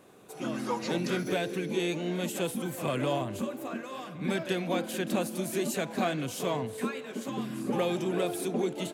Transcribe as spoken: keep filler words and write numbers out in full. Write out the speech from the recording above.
In dem Battle gegen mich hast du verloren. Mit dem Wack-Shit hast du sicher keine Chance. Bro, du rappst so wirklich